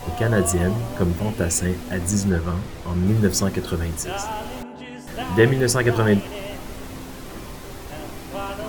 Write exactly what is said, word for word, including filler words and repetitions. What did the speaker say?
canadienne comme fantassin à dix-neuf ans en mille neuf cent quatre-vingt-dix. Dès mille neuf cent quatre-vingt-dix,